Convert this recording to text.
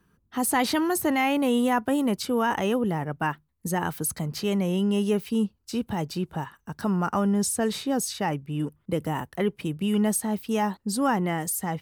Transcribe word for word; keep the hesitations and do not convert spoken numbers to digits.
Hasashen masana yanayi ya bayyana cewa a yau Laraba za a fuskanci yanayin yayyafi jifa-jifa a kan ma'aunin Celsius sha biyu daga ƙarfe biyu na safiya zuwa na safe.